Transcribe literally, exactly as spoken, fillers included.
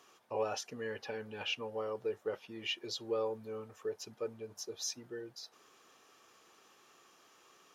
Alaska Maritime National Wildlife Refuge is well known for its abundance of seabirds.